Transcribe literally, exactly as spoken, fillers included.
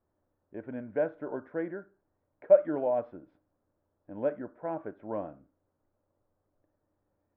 If an investor or trader, cut your losses and let your profits run.